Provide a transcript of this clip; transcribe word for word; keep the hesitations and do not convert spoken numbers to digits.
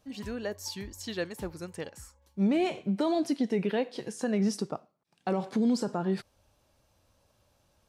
une vidéo là-dessus si jamais ça vous intéresse. Mais dans l'Antiquité grecque, ça n'existe pas. Alors pour nous ça paraît